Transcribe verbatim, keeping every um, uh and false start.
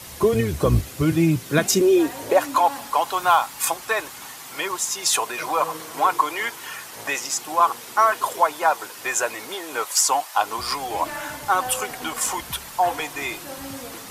connus comme Pelé, Platini, Bergkamp, Cantona, Fontaine, mais aussi sur des joueurs moins connus, des histoires incroyables des années mille neuf cents à nos jours. Un truc de foot en B D